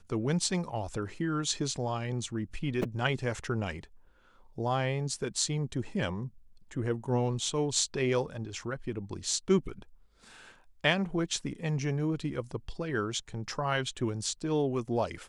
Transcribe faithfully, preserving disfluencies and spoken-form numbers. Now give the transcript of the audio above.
the wincing author hears his lines repeated night after night, lines that seem to him to have grown so stale and disreputably stupid, and which the ingenuity of the players contrives to instill with life,